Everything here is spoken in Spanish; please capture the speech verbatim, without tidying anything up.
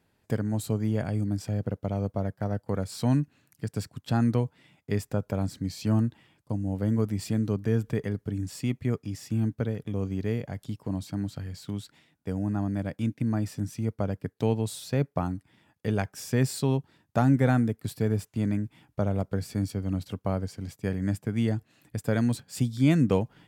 Este hermoso día hay un mensaje preparado para cada corazón que está escuchando esta transmisión. Como vengo diciendo desde el principio y siempre lo diré, aquí conocemos a Jesús de una manera íntima y sencilla para que todos sepan el acceso tan grande que ustedes tienen para la presencia de nuestro Padre Celestial. Y en este día estaremos siguiendo